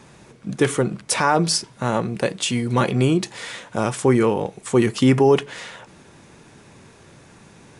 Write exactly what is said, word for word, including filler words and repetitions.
different tabs um, that you might need uh, for your for your keyboard.